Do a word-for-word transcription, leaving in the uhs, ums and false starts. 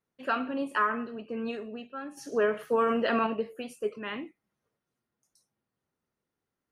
companies armed with the new weapons were formed among the Free State men.